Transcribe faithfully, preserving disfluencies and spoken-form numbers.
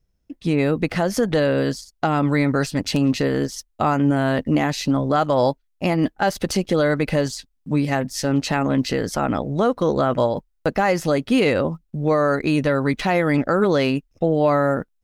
Thank you. Because of those um, reimbursement changes on the national level, and us particular because we had some challenges on a local level, but guys like you were either retiring early or